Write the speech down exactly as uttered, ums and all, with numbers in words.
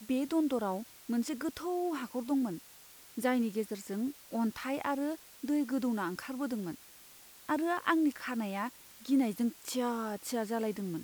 बे दन्दराव मोनसे गोथौ हाखर दंमोन, जायनि गेजेरजों अन्थाइ आरो दै गोदौना ओंखारबोदोंमोन, आरो आंनि खानाइया गिनायजों थिया थिया जालायदोंमोन।